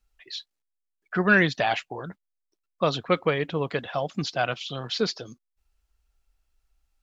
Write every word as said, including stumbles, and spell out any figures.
piece. The Kubernetes dashboard allows a quick way to look at health and status of our system.